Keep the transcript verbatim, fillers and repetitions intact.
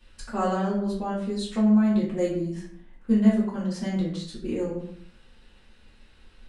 Carlyle was one of your strong minded ladies, who never condescended to be ill.